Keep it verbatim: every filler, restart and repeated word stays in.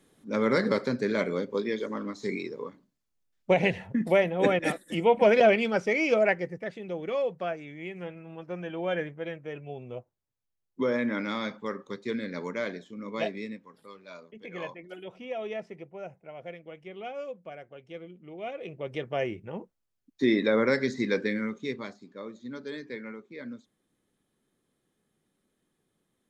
La verdad que bastante largo, ¿eh? Podría llamar más seguido. Bueno, bueno, bueno. bueno. Y vos podrías venir más seguido ahora que te estás yendo a Europa y viviendo en un montón de lugares diferentes del mundo. Bueno, no, es por cuestiones laborales, uno va y viene por todos lados. Viste pero... que la tecnología hoy hace que puedas trabajar en cualquier lado, para cualquier lugar, en cualquier país, ¿no? Sí, la verdad que sí, la tecnología es básica. Hoy si no tenés tecnología, no